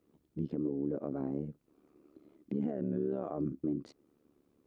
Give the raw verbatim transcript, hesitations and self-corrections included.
vi kan måle og veje. Vi havde møder om, men